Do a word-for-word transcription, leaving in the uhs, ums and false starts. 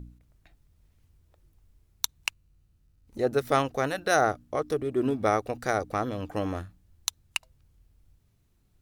Yɛde fankwane da a ɔtɔ do do no baako ka Kwame Nkrumah.